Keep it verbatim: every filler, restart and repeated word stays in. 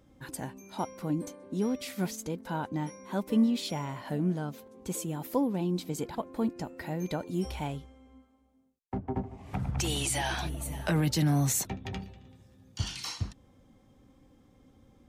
Hotpoint, your trusted partner, helping you share home love. To see our full range, visit hotpoint dot co dot uk. Deezer Originals.